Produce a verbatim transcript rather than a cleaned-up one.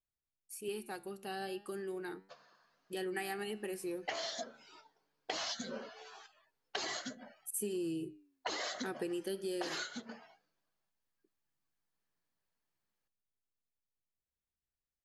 Sí, está acostada ahí con Luna. Ya Luna ya me despreció. Sí, apenitas llega.